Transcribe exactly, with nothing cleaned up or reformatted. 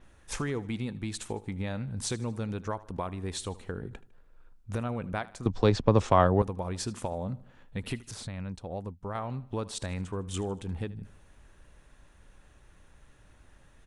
Three obedient beast folk again, and signaled them to drop the body they still carried. Then I went back to the place by the fire where the bodies had fallen, and kicked the sand until all the brown blood stains were absorbed and hidden.